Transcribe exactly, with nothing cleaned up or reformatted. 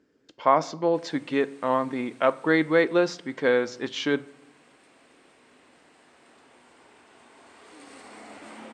it's possible to get on the upgrade wait list because it should